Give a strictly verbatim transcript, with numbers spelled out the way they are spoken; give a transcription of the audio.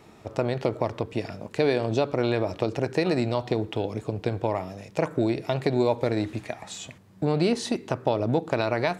appartamento al quarto piano, che avevano già prelevato altre tele di noti autori contemporanei, tra cui anche due opere di Picasso. Uno di essi tappò la bocca alla ragazza